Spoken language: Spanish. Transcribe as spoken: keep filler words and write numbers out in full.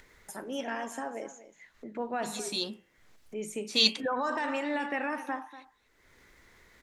amigas, ¿sabes? Un poco así. Sí. Sí, sí. sí. Luego también en la terraza